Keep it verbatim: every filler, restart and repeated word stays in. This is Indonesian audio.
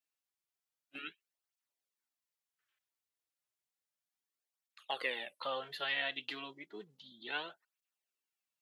Hmm. Oke, kalau misalnya di geologi itu dia